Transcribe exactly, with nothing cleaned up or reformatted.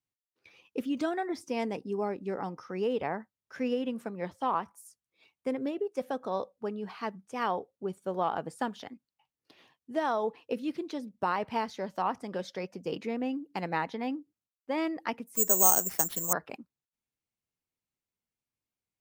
If you don't understand that you are your own creator, creating from your thoughts, then it may be difficult when you have doubt with the law of assumption. Though, if you can just bypass your thoughts and go straight to daydreaming and imagining, then I could see the law of assumption working.